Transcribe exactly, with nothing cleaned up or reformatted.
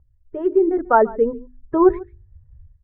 Tejinder Pal Singh, తూర్ష్